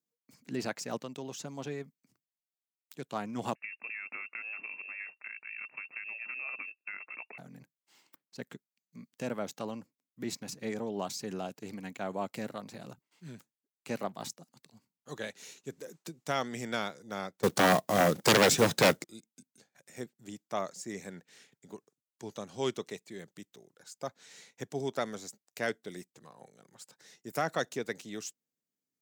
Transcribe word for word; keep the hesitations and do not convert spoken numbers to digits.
lisäksi sieltä on tullut semmoisia jotain nuha... Se terveystalon business ei rullaa sillä, että ihminen käy vaan kerran siellä, mm. kerran vastaanotolla. Okei, okay. Ja t- tämä mihin nämä, nämä tota, uh, terveysjohtajat, he viittaa siihen, niin kuin puhutaan hoitoketjujen pituudesta, he puhuu tämmöisestä käyttöliittymäongelmasta. Ja tämä kaikki jotenkin just